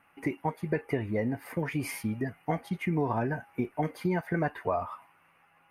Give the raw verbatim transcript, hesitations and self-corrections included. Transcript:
Antibactérienne, fongicide, antitumorale et anti-inflammatoire.